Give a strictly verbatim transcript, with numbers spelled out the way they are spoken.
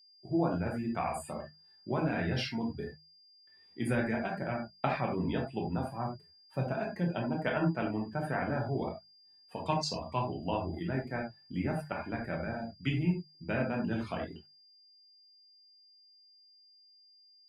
هو الذي تعثر ولا يشمت به. إذا جاءك أحد يطلب نفعك فتأكد أنك أنت المنتفع لا هو، فقد ساقه الله إليك ليفتح لك به بابا للخير.